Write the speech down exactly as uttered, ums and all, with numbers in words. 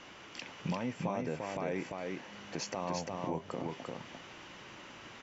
My father, My father fight, fight the Star, the Star Worker. Worker.